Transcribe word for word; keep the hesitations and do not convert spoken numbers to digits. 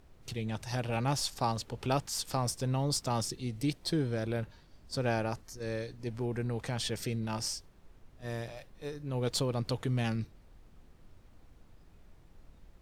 kring att herrarnas fanns på plats. Fanns det någonstans i ditt huvud eller sådär att eh, det borde nog kanske finnas eh, något sådant dokument